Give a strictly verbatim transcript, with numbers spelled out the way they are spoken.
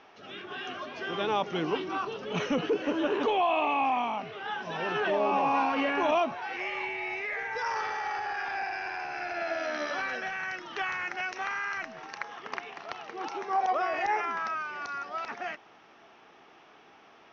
Kuten Aprillu. Go on! Oh, yeah! Go on! What's the matter with him?